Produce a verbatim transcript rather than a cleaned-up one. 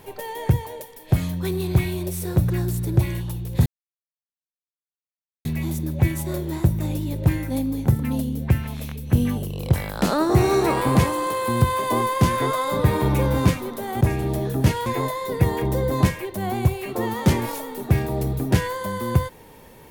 When you're laying so close to me, there's no place I'd rather you be than with me. Oh.